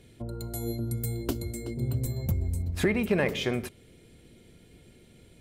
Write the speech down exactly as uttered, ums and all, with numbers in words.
three D connection